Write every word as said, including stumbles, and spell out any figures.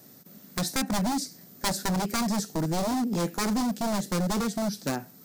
Està previst que els fabricants es coordinin i acordin quines banderes mostrar.